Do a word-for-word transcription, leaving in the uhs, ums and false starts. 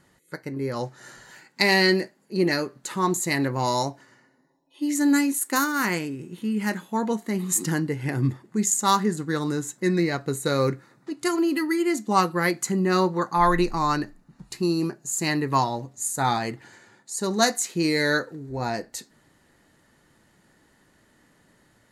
fucking deal. And, you know, Tom Sandoval, he's a nice guy. He had horrible things done to him. We saw his realness in the episode. We don't need to read his blog, right, to know we're already on Team Sandoval side. So let's hear what